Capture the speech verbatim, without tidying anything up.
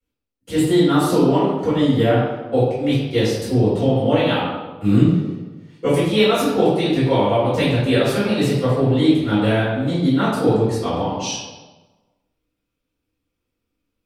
Kristinas son på nio och Mickes två tonåringar. Mm. Jag fick genast ett gott intryck av dem och tänkte att deras familjesituation liknade mina två vuxna barns.